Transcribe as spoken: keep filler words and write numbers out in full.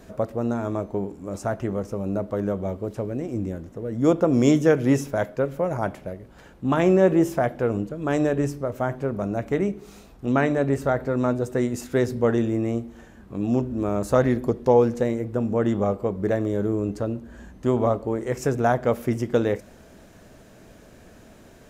पचपन्न आमाको साठी वर्षभन्दा पहिला भएको छ भने यिनीहरू त यो त मेजर रिस्क फ्याक्टर फर heart attack. Minor risk factor हुन्छ। माइनर रिस्क फ्याक्टर भन्दाखेरि माइनर रिस्क फ्याक्टरमा जस्तै स्ट्रेस बढी लिने, मुड शरीरको तौल चाहिँ एकदम बढी भएको बिरामीहरू हुन्छन्, त्यो भएको एक्सेस ल्याक अफ फिजिकल